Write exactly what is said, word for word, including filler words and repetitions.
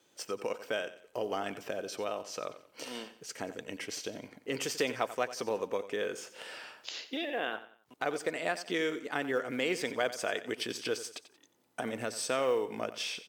to the book that aligned with that as well. So mm. it's kind of an interesting, interesting how flexible the book is. Yeah. I was going to ask you, on your amazing website, which is just, I mean, has so much